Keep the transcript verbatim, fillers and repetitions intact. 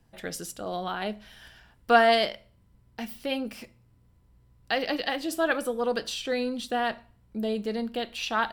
actress is still alive. But I think I, I, I just thought it was a little bit strange that they didn't get shot